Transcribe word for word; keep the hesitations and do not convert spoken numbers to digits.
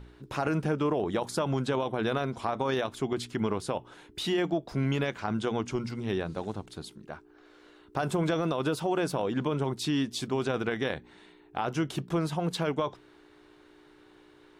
바른 태도로 역사 문제와 관련한 과거의 약속을 지킴으로써 피해국 국민의 감정을 존중해야 한다고 덧붙였습니다. 반 총장은 어제 서울에서 일본 정치 지도자들에게 아주 깊은 성찰과